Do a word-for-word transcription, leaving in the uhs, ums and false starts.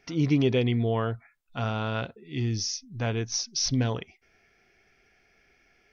eating it anymore uh, is that it's smelly.